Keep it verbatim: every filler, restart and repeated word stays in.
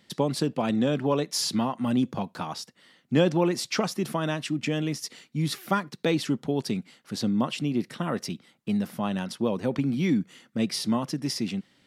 Sponsored by NerdWallet's Smart Money Podcast. NerdWallet's trusted financial journalists use fact-based reporting for some much-needed clarity in the finance world, helping you make smarter decisions.